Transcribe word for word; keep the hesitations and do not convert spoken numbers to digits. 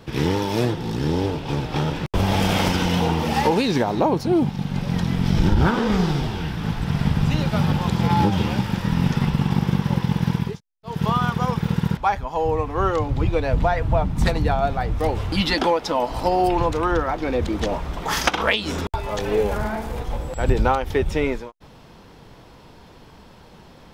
Oh, he just got low too. It's so fun, bro. Bike a whole on the road. When you go that bike, boy, I'm telling y'all, like, bro, you just go into a hole on the road. I gonna be going crazy. Oh yeah. I did nine fifteens.